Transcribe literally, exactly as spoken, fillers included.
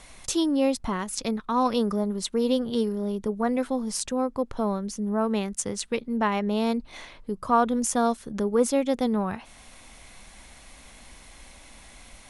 Fifteen years passed, and all England was reading eagerly the wonderful historical poems and romances written by a man who called himself the Wizard of the North.